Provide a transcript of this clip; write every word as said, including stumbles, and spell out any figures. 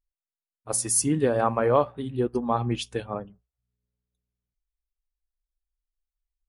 A Sicília é a maior ilha do mar Mediterrâneo.